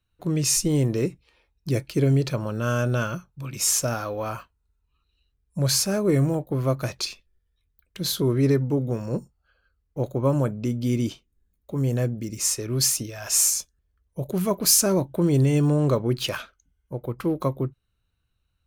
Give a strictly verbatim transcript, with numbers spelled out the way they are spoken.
ku misinde gya kilomita munaana buli ssaawa. Mu ssaawa emu okuva kati tusuubira ebbugumu okuba mu ddigiri kkumi na bbiri Celsius. Okuva ku ssaawa kkumi n'emu nga bukya okutuuka ku